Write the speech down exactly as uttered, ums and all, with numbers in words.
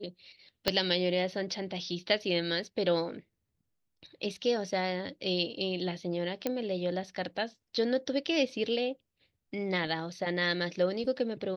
que pues la mayoría son chantajistas y demás, pero es que, o sea, eh, eh, la señora que me leyó las cartas, yo no tuve que decirle nada, o sea, nada más. Lo único que me preguntó